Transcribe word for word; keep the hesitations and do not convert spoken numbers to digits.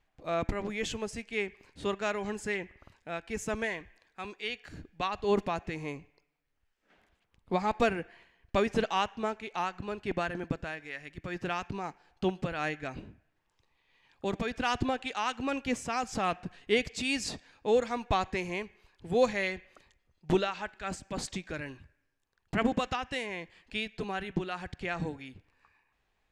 प्रभु यीशु मसीह के स्वर्गारोहण से के समय हम एक बात और पाते हैं, वहाँ पर पवित्र आत्मा के आगमन के बारे में बताया गया है कि पवित्र आत्मा तुम पर आएगा। और पवित्र आत्मा के आगमन के साथ साथ एक चीज़ और हम पाते हैं, वो है बुलाहट का स्पष्टीकरण। प्रभु बताते हैं कि तुम्हारी बुलाहट क्या होगी।